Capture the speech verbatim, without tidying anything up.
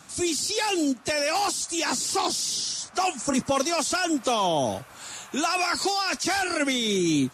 Oficiante de hostias sos, Dumfries, por Dios santo. La bajó a Cherby.